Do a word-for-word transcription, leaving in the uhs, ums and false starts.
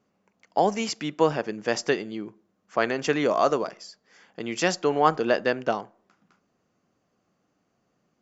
all these people have invested in you financially or otherwise and you just don't want to let them down